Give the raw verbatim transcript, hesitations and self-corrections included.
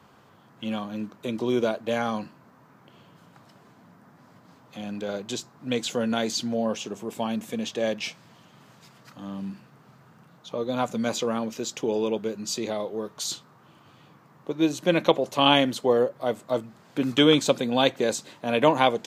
you know, and, and glue that down. And uh, just makes for a nice, more sort of refined, finished edge. Um, so I'm going to have to mess around with this tool a little bit and see how it works. But there's been a couple times where I've I've been doing something like this, and I don't have a